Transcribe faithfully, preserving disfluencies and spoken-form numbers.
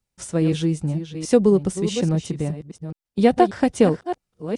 в своей жизни, все было посвящено тебе. Я так хотел,